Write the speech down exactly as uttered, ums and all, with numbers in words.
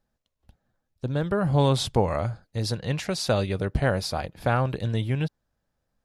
The member Holospora is an intracellular parasite found in the unicellular